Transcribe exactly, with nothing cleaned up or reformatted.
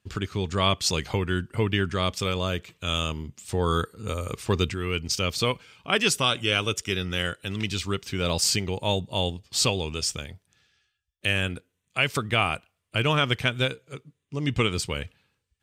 pretty cool drops like Hodir, Hodir drops that I like um, for uh, for the Druid and stuff. So I just thought, yeah, let's get in there and let me just rip through that. I'll single, I'll I'll solo this thing. And I forgot. I don't have the kind that. Uh, let me put it this way: